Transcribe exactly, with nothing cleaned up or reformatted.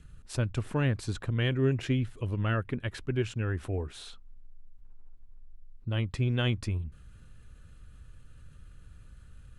sent to France as Commander-in-Chief of American Expeditionary Force. nineteen nineteen.